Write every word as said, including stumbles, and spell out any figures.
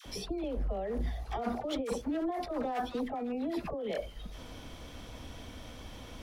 Ciné-École, un projet cinématographique en milieu scolaire.